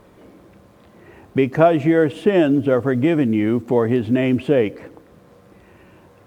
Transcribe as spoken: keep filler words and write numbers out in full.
because your sins are forgiven you for his name's sake.